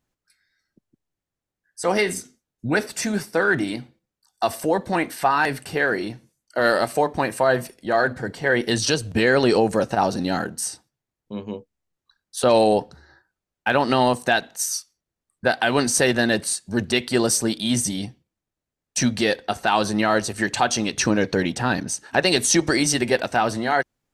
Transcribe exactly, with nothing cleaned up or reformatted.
So Hayes, with two thirty, a four point five carry or a four point five yard per carry is just barely over a thousand yards. Mm-hmm. So I don't know if that's that. I wouldn't say then it's ridiculously easy to get a thousand yards if you're touching it two hundred thirty times. I think it's super easy to get a thousand yards